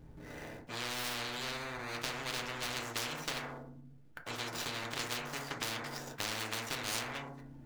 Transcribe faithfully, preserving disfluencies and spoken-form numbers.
Na residência, a gente tinha trezentos estudantes, uma residência enorme.